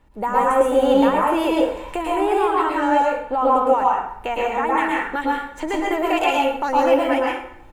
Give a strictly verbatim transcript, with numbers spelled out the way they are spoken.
ได้สิได้สิแกไม่ลองทำเลยลองดูก่อนแกทำได้น่ะมาฉันจะเตือนแกเองตอนนี้เลยได้ไหม